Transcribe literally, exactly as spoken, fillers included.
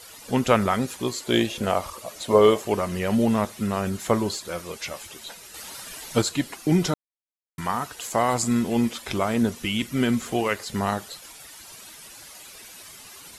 und dann langfristig nach zwölf oder mehr Monaten einen Verlust erwirtschaftet. Es gibt unter Marktphasen und kleine Beben im Forex-Markt.